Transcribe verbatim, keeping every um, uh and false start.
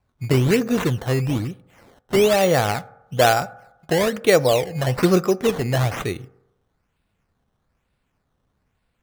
बेयो गोजोनथाव दि ए आइ आ दा बर्ड गेमआव मानसिफोरखौ फेजेननो हासै।